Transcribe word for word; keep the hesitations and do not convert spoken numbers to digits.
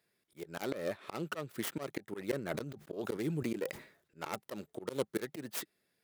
என்னால Hong Kong fish market வழியா நடந்து போகவே முடியல. நாத்தம் குடல பிரட்டிருச்சு.